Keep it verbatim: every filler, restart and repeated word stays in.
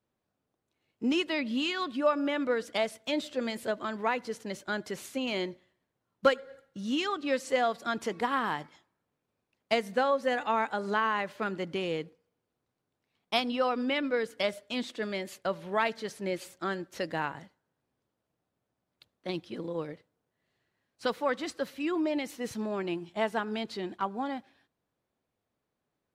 Neither yield your members as instruments of unrighteousness unto sin, but yield yourselves unto God as those that are alive from the dead, and your members as instruments of righteousness unto God. Thank you, Lord. So for just a few minutes this morning, as I mentioned, I want to